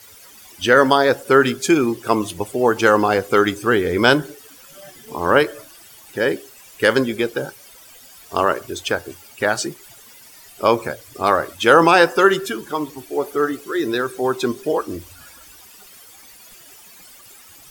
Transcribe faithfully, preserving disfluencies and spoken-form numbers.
Jeremiah thirty-two comes before Jeremiah thirty-three. Amen? All right. Okay. Kevin, you get that? All right. Just checking. Cassie? Okay. All right. Jeremiah thirty-two comes before thirty-three, and therefore it's important.